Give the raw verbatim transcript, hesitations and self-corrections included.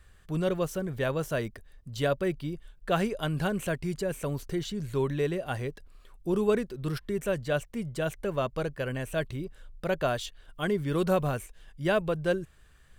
पुनर्वसन व्यावसायिक, ज्यापैकी काही अंधांसाठीच्या संस्थेशी जोडलेले आहेत, उर्वरित दृष्टीचा जास्तीत जास्त वापर करण्यासाठी प्रकाश आणि विरोधाभास याबद्दल